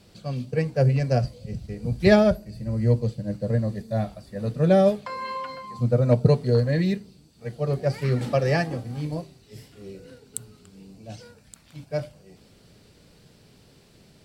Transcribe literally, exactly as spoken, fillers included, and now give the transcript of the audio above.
Son treinta viviendas este, nucleadas, que si no me equivoco es en el terreno que está hacia el otro lado, que es un terreno propio de Mevir. Recuerdo que hace un par de años vinimos, este, las chicas